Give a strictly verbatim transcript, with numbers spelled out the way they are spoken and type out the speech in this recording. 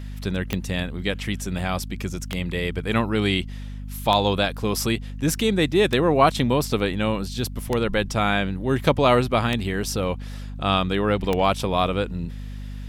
and they're content. We've got treats in the house because it's game day, but they don't really follow that closely. This game they did. They were watching most of it. You know, it was just before their bedtime. We're a couple hours behind here, so um, they were able to watch a lot of it. And